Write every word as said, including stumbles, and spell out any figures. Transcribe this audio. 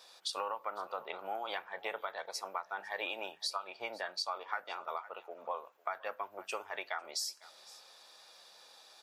seluruh penuntut ilmu yang hadir pada kesempatan hari ini, sholihin dan sholihat yang telah berkumpul pada penghujung hari Kamis.